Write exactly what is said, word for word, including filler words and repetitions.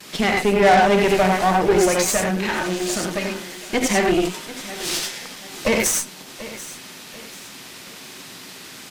can't figure out how to get back on. It weighs like seven pounds or something. It's heavy. It's